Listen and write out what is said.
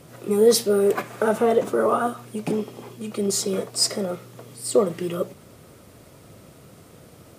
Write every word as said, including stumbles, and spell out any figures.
Now this boat, I've had it for a while. You can you can see it. It's kind of sort of beat up.